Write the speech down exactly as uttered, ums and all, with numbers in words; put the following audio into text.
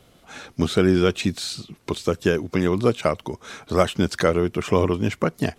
museli začít v podstatě úplně od začátku. Zvlášť Neckárovi to šlo hrozně špatně.